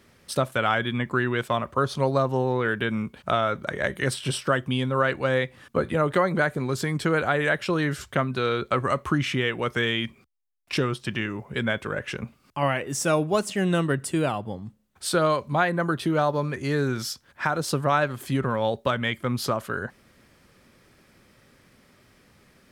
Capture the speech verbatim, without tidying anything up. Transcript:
stuff that I didn't agree with on a personal level or didn't, uh, I, I guess, just strike me in the right way. But, you know, going back and listening to it, I actually have come to appreciate what they chose to do in that direction. All right. So what's your number two album? So my number two album is How to Survive a Funeral by Make Them Suffer.